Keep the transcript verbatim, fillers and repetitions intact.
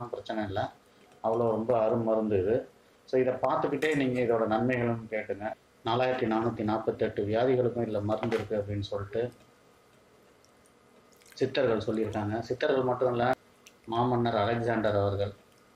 பிரச்சனை இல்லை, அவ்வளோ ரொம்ப அருமருந்து இது. ஸோ இதை பார்த்துக்கிட்டே நீங்கள் இதோட நன்மைகளும் கேட்டுங்க. நாலாயிரத்தி நானூற்றி நாற்பத்தெட்டு வியாதிகளுக்கும் இதில் மருந்து இருக்குது அப்படின்னு சொல்லிட்டு சித்தர்கள் சொல்லியிருக்காங்க. சித்தர்கள் மட்டும் இல்லை, மாமன்னர் அலெக்சாண்டர் அவர்கள்